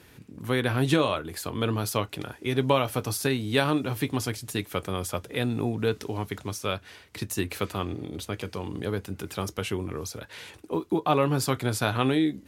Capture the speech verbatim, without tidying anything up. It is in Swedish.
vad är det han gör liksom med de här sakerna? Är det bara för att, att säga, han, han fick massa kritik för att han hade satt n-ordet och han fick massa kritik för att han snackat om, jag vet inte, transpersoner och sådär. Och, och alla de här sakerna så här, han har ju